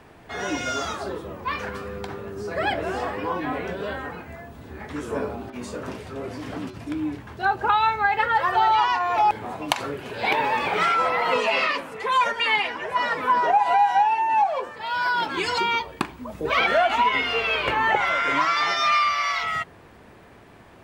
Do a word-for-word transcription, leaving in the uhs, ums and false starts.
Go, Carm, right to hustle! Yes, Carmen! You